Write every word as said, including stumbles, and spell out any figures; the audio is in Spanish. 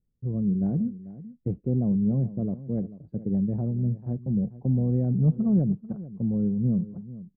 Rubén Hilario, es que en la unión está la fuerza. O sea, querían dejar un mensaje como, como de, am- no solo de amistad, como de unión, pues.